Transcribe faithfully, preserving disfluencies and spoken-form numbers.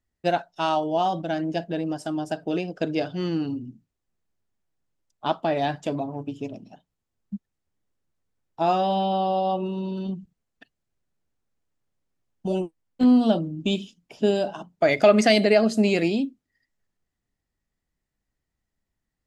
Gerak awal beranjak dari masa-masa kuliah ke kerja. Hmm. Apa ya? Coba aku pikirin ya. Um, mungkin lebih ke apa ya? Kalau misalnya dari aku sendiri,